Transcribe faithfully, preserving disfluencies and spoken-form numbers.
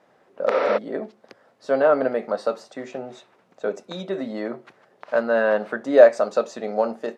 to the u. So now I'm going to make my substitutions. So it's e to the u, and then for dx I'm substituting one fifth